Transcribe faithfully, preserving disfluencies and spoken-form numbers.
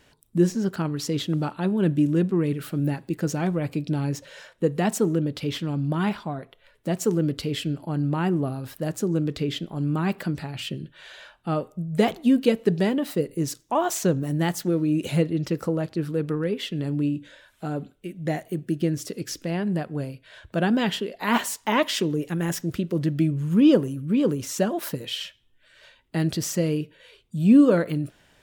This is a conversation about, I want to be liberated from that because I recognize that that's a limitation on my heart. That's a limitation on my love. That's a limitation on my compassion. Uh, that you get the benefit is awesome. And that's where we head into collective liberation, and we uh, it, that it begins to expand that way. But I'm actually, ask, actually, I'm asking people to be really, really selfish and to say, you are in